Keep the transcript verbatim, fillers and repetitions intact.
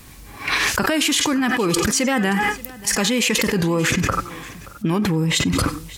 Какая еще школьная повесть? Про тебя, да? Скажи еще, что ты двоечник. Ну, двоечник.